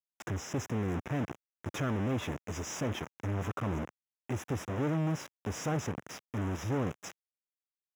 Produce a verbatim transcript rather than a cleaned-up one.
consistently repenting, determination is essential in overcoming. It's this willingness, decisiveness, and resilience